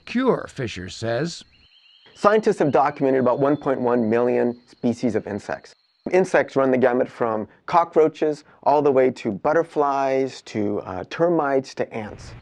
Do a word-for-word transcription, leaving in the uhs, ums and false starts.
cure, Fisher says. Scientists have documented about one point one million species of insects. Insects run the gamut from cockroaches all the way to butterflies, to uh, termites, to ants.